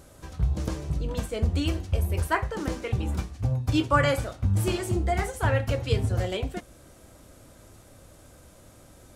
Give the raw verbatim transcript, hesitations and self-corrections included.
Y mi sentir es exactamente el mismo. Y por eso, si les interesa saber qué pienso de la infertilidad,